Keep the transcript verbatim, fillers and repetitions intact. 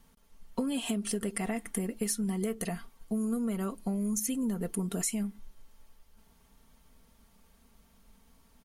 Un ejemplo de carácter es una letra, un número o un signo de puntuación.